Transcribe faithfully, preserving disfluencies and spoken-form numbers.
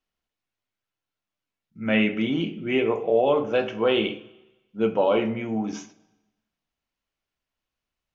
Maybe we're all that way, the boy mused.